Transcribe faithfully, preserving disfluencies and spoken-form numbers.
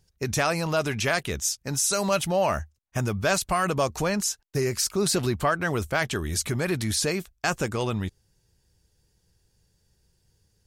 Italian leather jackets, and so much more. And the best part about Quince, they exclusively partner with factories committed to safe, ethical, and